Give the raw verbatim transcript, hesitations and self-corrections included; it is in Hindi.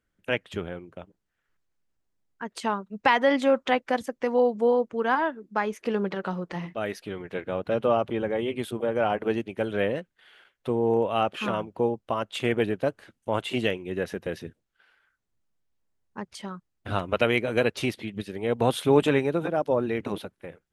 ट्रैक जो है उनका। अच्छा, पैदल जो ट्रैक कर सकते वो वो पूरा बाईस किलोमीटर का होता है। बाईस किलोमीटर का होता है। तो आप ये लगाइए कि सुबह अगर आठ बजे निकल रहे हैं तो आप हाँ। शाम को पाँच छः बजे तक पहुंच ही जाएंगे जैसे तैसे। अच्छा। हाँ मतलब एक अगर अच्छी स्पीड में चलेंगे, बहुत स्लो चलेंगे तो फिर आप और लेट हो सकते हैं।